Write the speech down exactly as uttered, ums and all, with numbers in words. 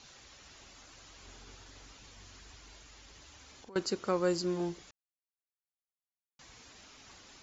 Котика возьму.